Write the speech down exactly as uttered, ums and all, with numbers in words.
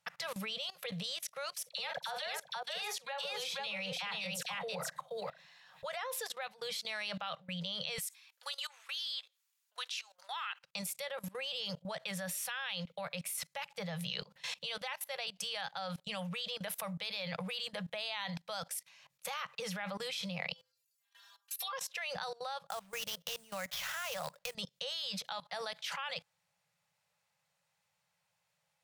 Active reading for these groups and others, others is revolutionary, is revolutionary at, its at its core. What else is revolutionary about reading is when you read what you want instead of reading what is assigned or expected of you. You know, that's that idea of, you know, reading the forbidden, reading the banned books. That is revolutionary. Fostering a love of reading in your child in the age of electronic